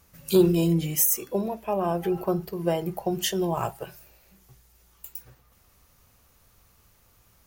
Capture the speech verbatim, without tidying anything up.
Ninguém disse uma palavra enquanto o velho continuava.